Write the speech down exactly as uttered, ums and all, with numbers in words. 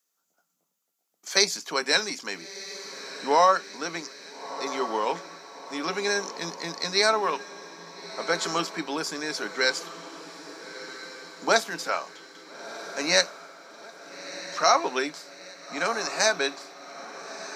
faces, two identities maybe. You are living in your world, and you're living in in, in, in the outer world. I bet you most people listening to this are dressed Western style. And yet, probably, you don't inhabit